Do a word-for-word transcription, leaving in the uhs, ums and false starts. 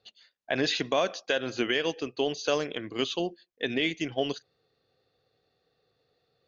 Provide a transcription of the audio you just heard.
en is gebouwd tijdens de wereldtentoonstelling in Brussel in negentienhonderd